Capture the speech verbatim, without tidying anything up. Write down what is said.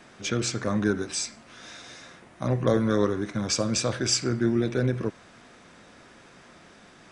ჩემს გამგებელს. ანუ კლავი მეორე იქნება სამი სახის ბიულეტენი.